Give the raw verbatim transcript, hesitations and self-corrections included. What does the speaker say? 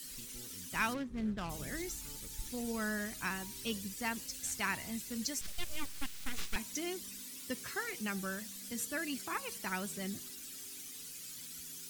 one thousand dollars for uh, exempt status. And just to give you perspective, the current number is thirty-five thousand dollars